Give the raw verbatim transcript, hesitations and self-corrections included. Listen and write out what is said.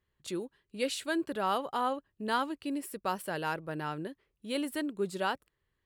چُھ یشونت راو آو ناوٕ کِنہِ سِپہ سالار بناونہٕ ییٚلہِ زن گجرات۔